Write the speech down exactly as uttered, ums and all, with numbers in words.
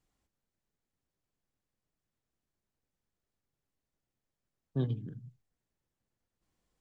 হুম হুম।